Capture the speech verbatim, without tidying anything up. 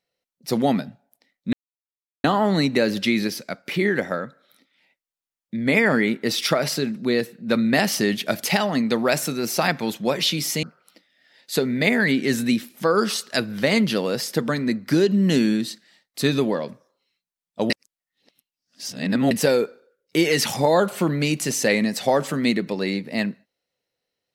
It's a woman. Not only does Jesus appear to her, Mary is trusted with the message of telling the rest of the disciples what she's seen. So Mary is the first evangelist to bring the good news to the world. And so it is hard for me to say, and it's hard for me to believe, and